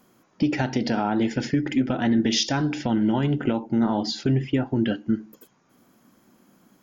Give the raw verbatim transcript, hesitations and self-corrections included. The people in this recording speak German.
Die Kathedrale verfügt über einen Bestand von neun Glocken aus fünf Jahrhunderten.